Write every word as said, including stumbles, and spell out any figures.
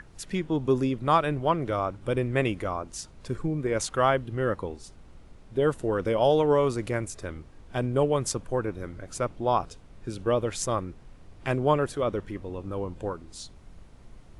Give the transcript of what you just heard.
These people believed not in one God, but in many gods, to whom they ascribed miracles. Therefore they all arose against him, and no one supported him except Lot, his brother's son, and one or two other people of no importance.